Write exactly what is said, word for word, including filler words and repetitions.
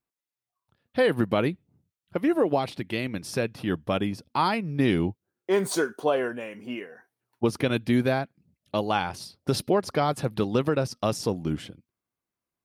Hey, everybody. Have you ever watched a game and said to your buddies, I knew insert player name here was going to do that? Alas, the sports gods have delivered us a solution.